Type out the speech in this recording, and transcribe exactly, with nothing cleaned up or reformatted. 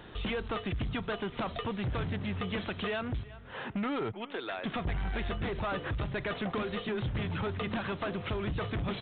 Dass ich Video-Battles hab und ich sollte diese jetzt erklären? Nö, gute Line. Du verwechselst mich mit PayPal, was ja ganz schön goldig ist. Spiel die Holzgitarre, weil du flowlich auf dem Holz